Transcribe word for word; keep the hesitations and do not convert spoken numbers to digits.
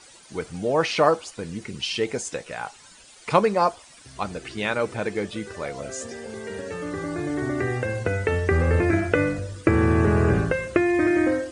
with more sharps than you can shake a stick at. Coming up on the Piano Pedagogy playlist.